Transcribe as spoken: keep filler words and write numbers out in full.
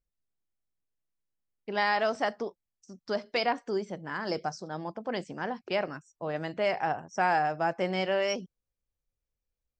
Claro, o sea, tú, tú, tú esperas, tú dices, nada, le pasó una moto por encima de las piernas. Obviamente, ah, o sea, va a tener, eh,